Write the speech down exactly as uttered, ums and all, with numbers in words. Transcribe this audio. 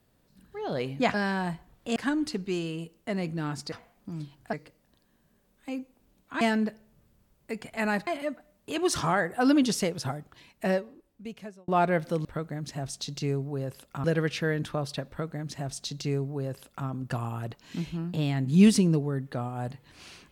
Really? Yeah. Uh, it come to be an agnostic. Hmm. Like, I, I and and I, it, it was hard. Uh, let me just say it was hard uh, because a lot of the programs has to do with um, literature, and twelve-step programs has to do with um, God mm-hmm. and using the word God.